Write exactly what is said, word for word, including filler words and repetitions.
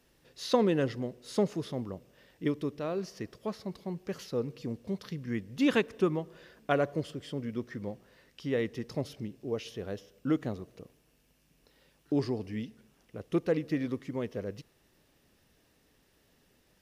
sans ménagement, sans faux semblant. Et au total, c'est trois cent trente personnes qui ont contribué directement à la construction du document qui a été transmis au H C R S le quinze octobre. Aujourd'hui, la totalité des documents est à la disposition